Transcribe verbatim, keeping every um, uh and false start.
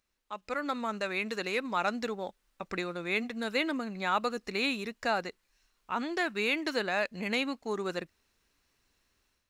அப்புறம் நம்ம அந்த வேண்டுதலையே மறந்துடுவோம். அப்படி ஒன்று வேண்டுனதே நம்ம ஞாபகத்திலேயே இருக்காது. அந்த வேண்டுதலை நினைவு கூறுவதற்கு